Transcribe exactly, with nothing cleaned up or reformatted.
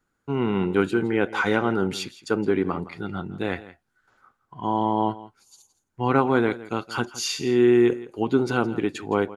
음, 요즘이야 다양한 음식점들이 많기는 한데, 어, 뭐라고 해야 될까? 같이 모든 사람들이 좋아했던